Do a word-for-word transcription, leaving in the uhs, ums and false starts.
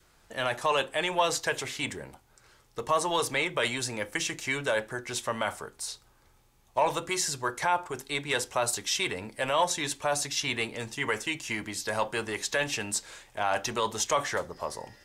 and I call it Eniwa's Tetrahedron. The puzzle was made by using a Fisher cube that I purchased from Mefferts. All of the pieces were capped with A B S plastic sheeting, and I also used plastic sheeting in three by three cubies to help build the extensions uh, to build the structure of the puzzle.